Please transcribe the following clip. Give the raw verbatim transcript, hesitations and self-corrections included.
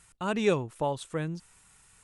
Adios, false friends.